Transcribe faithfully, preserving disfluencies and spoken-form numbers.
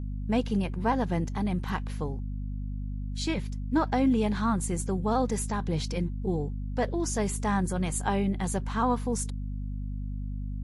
making it relevant and impactful. Shift not only enhances the world established in all, but also stands on its own as a powerful story.